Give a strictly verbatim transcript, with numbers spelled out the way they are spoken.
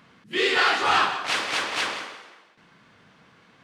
Villageois!